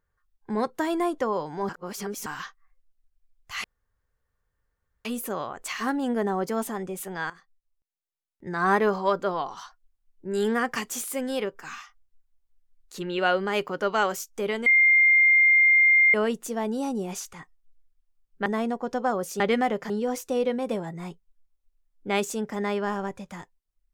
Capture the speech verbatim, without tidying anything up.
もったいないと思うおしゃみさ。大層チャーミングなお嬢さんですが。なるほど。荷が勝ちすぎるか。君はうまい言葉を知ってるね。陽一はニヤニヤした。マナイの言葉をし、まるまる寛容している目ではない。内心カナイは慌てた。